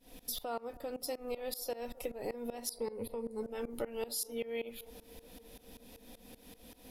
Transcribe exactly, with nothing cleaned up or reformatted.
This form a continuous circular investment from the membranous urethra.